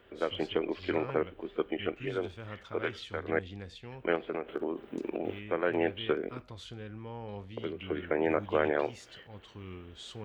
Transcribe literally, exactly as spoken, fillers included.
W dalszym ciągu w kierunku artykułu sto pięćdziesiąt jeden kodeksu karnego, mające na celu ustalenie, czy tego człowieka nie nakłaniał